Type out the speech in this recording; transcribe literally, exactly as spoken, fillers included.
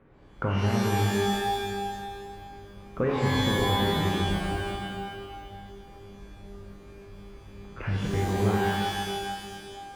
ก่อนหน้านี้ก็ยังเห็นตัวปกติอยู่ใครจะไปรู้ล่ะ